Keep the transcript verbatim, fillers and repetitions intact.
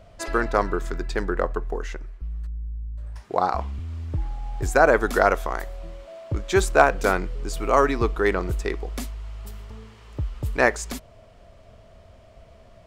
burnt umber for the timbered upper portion. Wow, is that ever gratifying? With just that done, this would already look great on the table. Next,